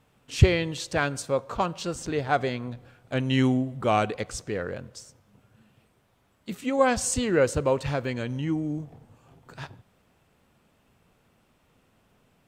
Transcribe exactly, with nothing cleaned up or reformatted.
Change stands for consciously having a new God experience. If you are serious about having a new